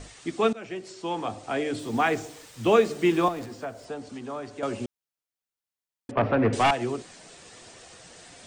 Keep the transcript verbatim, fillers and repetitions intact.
E quando a gente soma a isso mais dois bilhões e setecentos milhões, que é o dinheiro para Sanepar e outros,